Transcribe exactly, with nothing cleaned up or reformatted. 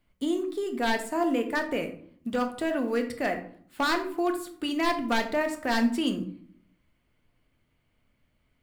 ᱤᱧ ᱠᱤ ᱜᱟᱨᱥᱟᱨ ᱞᱮᱠᱟᱛᱮ ᱰᱚᱠᱛᱟᱨ ᱳᱭᱮᱴᱠᱮᱨ ᱯᱷᱟᱱ ᱯᱷᱩᱰᱚᱥ ᱚᱤᱱᱟᱴ ᱵᱟᱨᱟᱴ ᱠᱨᱟᱧᱡᱤᱧ